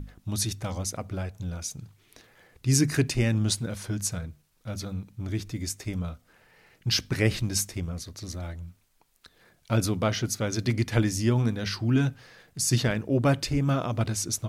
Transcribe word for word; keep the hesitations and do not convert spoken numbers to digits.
muss sich daraus ableiten lassen. Diese Kriterien müssen erfüllt sein, also ein, ein richtiges Thema, ein sprechendes Thema sozusagen. Also beispielsweise Digitalisierung in der Schule ist sicher ein Oberthema, aber das ist noch